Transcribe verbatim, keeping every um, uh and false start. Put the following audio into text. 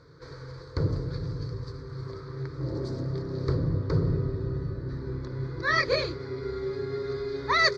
Maggie!